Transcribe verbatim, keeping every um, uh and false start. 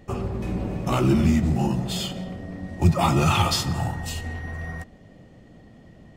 Alle lieben uns und alle hassen uns.